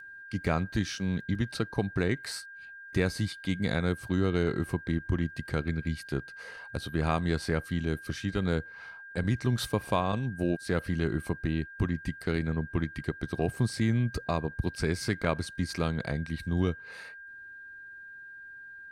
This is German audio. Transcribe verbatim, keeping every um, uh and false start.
gigantischen Ibiza-Komplex, der sich gegen eine frühere ÖVP-Politikerin richtet. Also wir haben ja sehr viele verschiedene Ermittlungsverfahren, wo sehr viele ÖVP-Politikerinnen und Politiker betroffen sind, aber Prozesse gab es bislang eigentlich nur